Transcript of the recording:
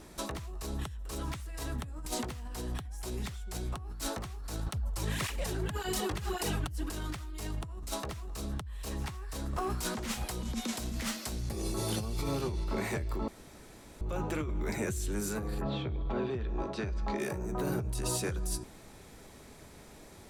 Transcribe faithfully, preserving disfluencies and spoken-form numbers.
Потому что я люблю тебя. Слышишь меня? Я люблю, я люблю, я люблю тебя, но мне руку, руку я куплю подругу, если захочу. Поверь мне, детка, я не дам тебе сердце.